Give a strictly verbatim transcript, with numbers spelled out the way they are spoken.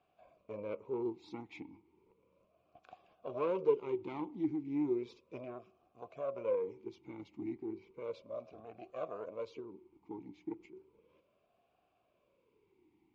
uh, whole section. A word that I doubt you have used in your vocabulary this past week or this past month or maybe ever, unless you're quoting Scripture.